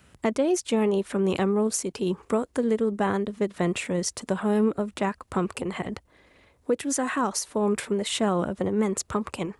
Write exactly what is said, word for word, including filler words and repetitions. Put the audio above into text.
A day's journey from the Emerald City brought the little band of adventurers to the home of Jack Pumpkinhead, which was a house formed from the shell of an immense pumpkin.